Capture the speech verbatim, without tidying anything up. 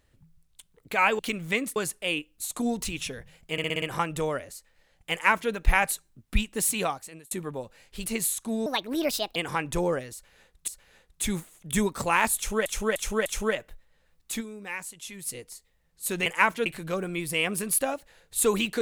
Guy convinced was a school teacher in, in, in Honduras. And after the Pats beat the Seahawks in the Super Bowl, he his school like leadership in Honduras t- to do a class trip, trip, trip, trip to Massachusetts. So then after they could go to museums and stuff, so he could